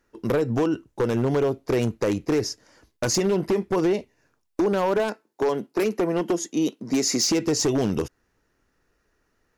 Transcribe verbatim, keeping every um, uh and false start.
Red Bull con el número treinta y tres, haciendo un tiempo de una hora con treinta minutos y diecisiete segundos.